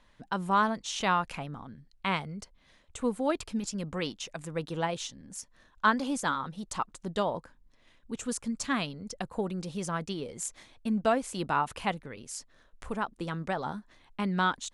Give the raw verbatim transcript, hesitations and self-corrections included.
a violent shower came on and, to avoid committing a breach of the regulations, under his arm he tucked the dog, which was contained, according to his ideas, in both the above categories, put up the umbrella, and marched